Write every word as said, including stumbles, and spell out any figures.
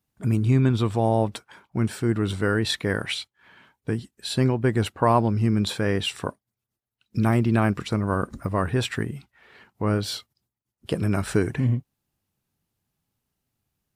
I mean, humans evolved when food was very scarce. The single biggest problem humans faced for ninety-nine percent of our of our history was getting enough food. Mm-hmm.